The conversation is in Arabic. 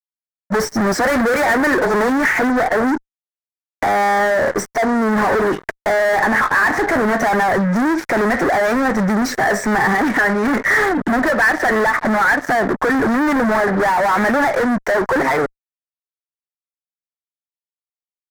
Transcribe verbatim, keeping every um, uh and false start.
بص مسار اجباري عمل اغنيه حلوه قوي. آه استني هقولك. آه انا عارفه كلماتها، انا اديني في كلمات الاغاني ما تدينيش في اسمائها يعني ممكن ابقى عارفه اللحن وعارفه كل مين اللي موزع وعملوها امتى وكل حاجه.